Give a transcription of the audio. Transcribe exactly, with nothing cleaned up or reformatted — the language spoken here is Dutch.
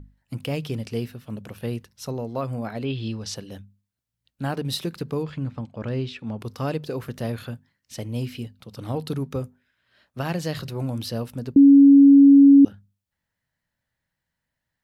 Een kijkje in het leven van de profeet sallallahu alayhi wasallam. Na de mislukte pogingen van Quraysh om Abu Talib te overtuigen zijn neefje tot een halt te roepen, waren zij gedwongen om zelf met de